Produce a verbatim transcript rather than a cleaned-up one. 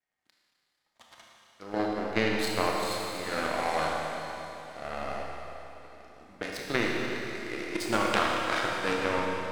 The local game stops here are uh, basically it's now done. They don't